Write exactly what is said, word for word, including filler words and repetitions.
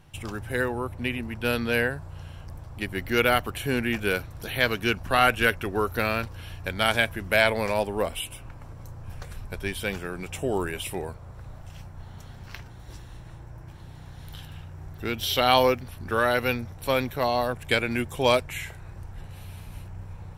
repair work needing to be done there. Give you a good opportunity to, to have a good project to work on and not have to be battling all the rust that these things are notorious for. Good, solid, driving, fun car. It's got a new clutch.